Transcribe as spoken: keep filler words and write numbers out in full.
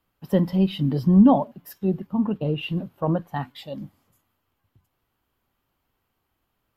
Representation does not exclude the congregation from its action.